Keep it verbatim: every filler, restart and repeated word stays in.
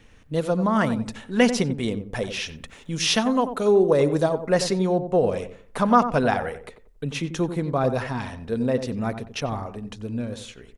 Never mind, let him be impatient. You shall not go away without blessing your boy. Come up, Alaric." And she took him by the hand and led him like a child into the nursery.